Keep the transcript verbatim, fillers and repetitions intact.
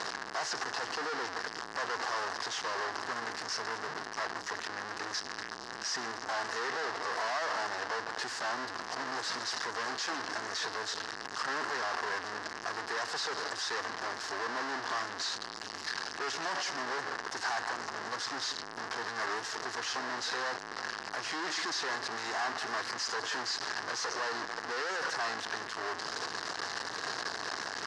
That's a particularly bubble pill to swallow when we consider that the Department for Communities seem unable or are unable to fund homelessness prevention initiatives, currently operating at a deficit of seven point four million pounds. There's much more to tackling homelessness, including a roof over someone's head. A huge concern to me and to my constituents is that while they are at times being told